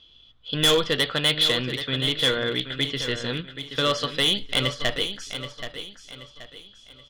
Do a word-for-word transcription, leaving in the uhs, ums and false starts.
He noted a connection between literary criticism, philosophy, and aesthetics.